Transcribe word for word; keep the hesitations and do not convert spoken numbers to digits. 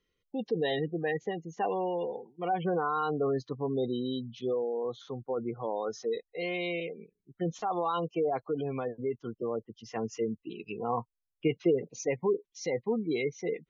Tutto bene, tutto bene. Senti, stavo ragionando questo pomeriggio su un po' di cose e pensavo anche a quello che mi hai detto l'ultima volta che ci siamo sentiti, no? Che te sei, pu- sei pugliese,